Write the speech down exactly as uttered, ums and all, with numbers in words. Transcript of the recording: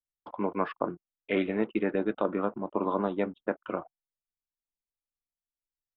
якын урнашкан, әйләнә-тирәдәге табигать матурлыгына ямь өстәп тора.